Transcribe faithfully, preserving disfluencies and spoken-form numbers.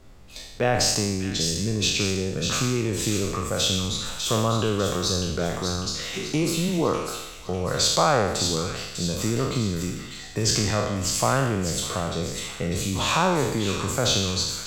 Backstage, administrative, and creative field professionals from underrepresented backgrounds. If you work or aspire to work in the theater community, this can help you find your next project. And if you hire theater professionals,